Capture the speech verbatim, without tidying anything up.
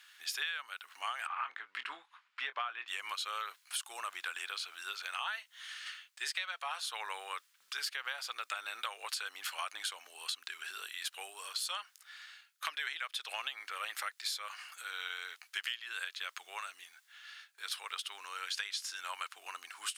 ministerium, er det for mange? Ah, men du bliver bare lidt hjemme, og så skåner vi dig lidt og så videre. Så nej, det skal være barselsorlov, og det skal være sådan, at der er en anden, der overtager mine forretningsområder, som det jo hedder i sproget. Og så kom det jo helt op til dronningen, der rent faktisk så øh, bevilgede, at jeg på grund af min, jeg tror, der stod noget i Statstiden om, at på grund af min hustru